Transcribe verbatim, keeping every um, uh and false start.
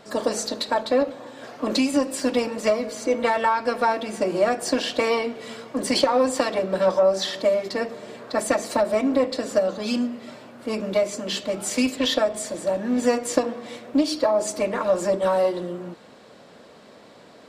gerüstet hatte und diese zudem selbst in der Lage war, diese herzustellen und sich außerdem herausstellte, dass das verwendete Sarin wegen dessen spezifischer Zusammensetzung nicht aus den Arsenalen